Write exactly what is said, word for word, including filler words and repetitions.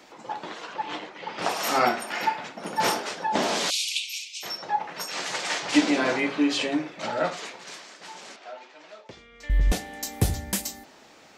Alright. Give me an I V, please, Jane. Alright.